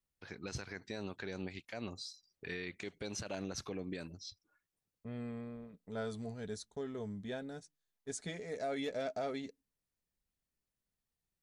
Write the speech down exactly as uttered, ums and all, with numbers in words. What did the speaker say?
Las argentinas no querían mexicanos. Eh, ¿qué pensarán las colombianas? Mm, las mujeres colombianas. Es que eh, había, ah, había,